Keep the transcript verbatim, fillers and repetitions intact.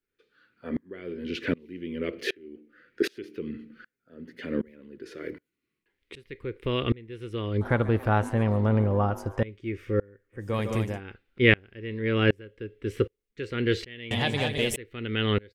um, rather than just kind of leaving it up to the system um, to kind of randomly decide. Just a quick follow. I mean, this is all incredibly fascinating. We're learning a lot, so thank you for, for going through that. Yeah, I didn't realize that the, this just understanding, having a basic fundamental understanding